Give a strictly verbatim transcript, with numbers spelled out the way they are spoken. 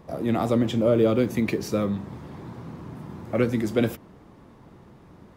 You know, as I mentioned earlier, I don't think it's um, I don't think it's beneficial.